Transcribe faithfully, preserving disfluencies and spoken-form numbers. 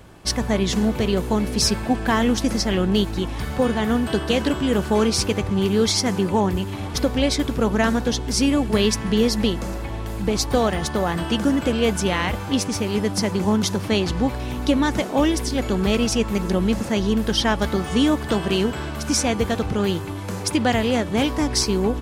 καθαρισμού περιοχών φυσικού κάλου στη Θεσσαλονίκη που οργανώνει το Κέντρο Πληροφόρησης και Τεκμηρίωσης Αντιγόνη στο πλαίσιο του προγράμματος Zero Waste μπι ες μπι. Μπες τώρα στο antigone τελεία gr ή στη σελίδα της Αντιγόνης στο Facebook και μάθε όλες τις λεπτομέρειες για την εκδρομή που θα γίνει το Σάββατο δύο Οκτωβρίου στις έντεκα το πρωί. Στην παραλία Δέλτα Αξιού